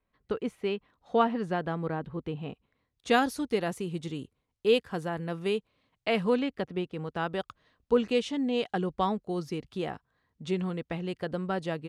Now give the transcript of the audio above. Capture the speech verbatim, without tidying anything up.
تو اس سے خواہر زادہ مراد ہوتے ہیں چار سو تراسی ہجری ایک ہزار نوے ایہولے کتبے کے مطابق پُلکیشن نے الوپاؤں کو زیر کیا جنہوں نے پہلے کدمبا جاگیر